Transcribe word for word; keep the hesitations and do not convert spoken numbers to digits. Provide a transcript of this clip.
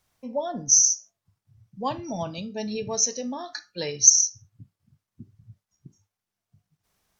Once, one morning when he was at a marketplace.